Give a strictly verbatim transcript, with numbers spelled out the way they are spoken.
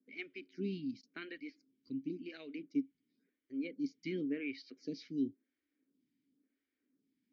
The M P three standard is completely outdated, and yet is still very successful.